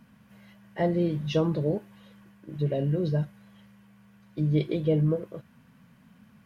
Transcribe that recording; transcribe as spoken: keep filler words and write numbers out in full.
Alejandro de la Llosa y est également.